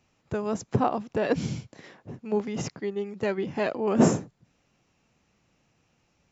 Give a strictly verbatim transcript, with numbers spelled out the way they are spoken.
the worst part of that movie screening that we had was